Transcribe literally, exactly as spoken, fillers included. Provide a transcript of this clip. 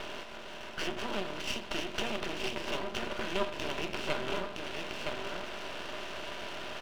Je pourrais vous citer quelques exemples lors de l'examen de l'examen.